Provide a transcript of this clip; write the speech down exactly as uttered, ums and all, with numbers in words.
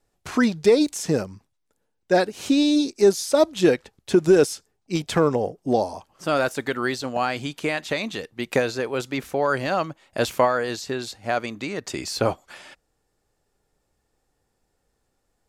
predates him, that he is subject to this eternal law. So that's a good reason why he can't change it, because it was before him as far as his having deity. So